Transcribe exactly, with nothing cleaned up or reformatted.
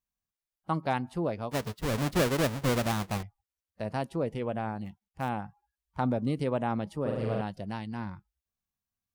ต้องการช่วยเขาก็จะช่วยไม่ช่วยก็เรื่องของเทวดาไปแต่ถ้าช่วยเทวดาเนี่ยถ้าทำแบบนี้เทวดามาช่วยเทวดาจะได้หน้า